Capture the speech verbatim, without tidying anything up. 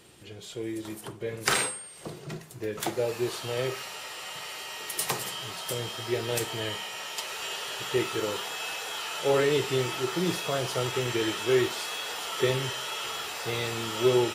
Just so easy to bend that without this knife it's going to be a nightmare to take it off. Or anything, at least find something that is very thin and will